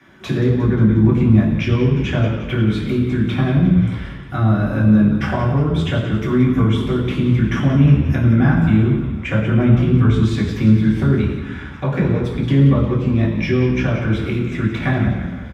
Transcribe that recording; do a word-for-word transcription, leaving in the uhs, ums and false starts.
Today we're going to be looking at Job chapters eight through ten, uh, and then Proverbs chapter three, verse thirteen through twenty, and then Matthew chapter nineteen, verses sixteen through thirty. Okay, let's begin by looking at Job chapters eight through ten.